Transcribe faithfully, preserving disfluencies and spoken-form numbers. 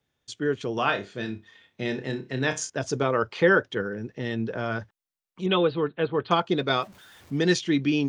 spiritual life, and and and and that's that's about our character. And and uh, you know, as we're as we're talking about ministry being